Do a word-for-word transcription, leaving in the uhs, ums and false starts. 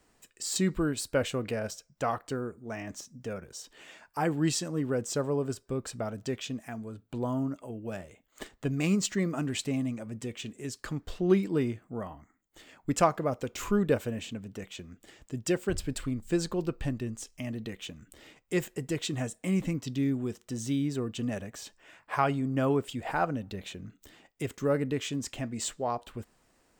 super special guest, Doctor Lance Dotis. I recently read several of his books about addiction and was blown away. The mainstream understanding of addiction is completely wrong. We talk about the true definition of addiction, the difference between physical dependence and addiction. If addiction has anything to do with disease or genetics, how you know if you have an addiction, if drug addictions can be swapped with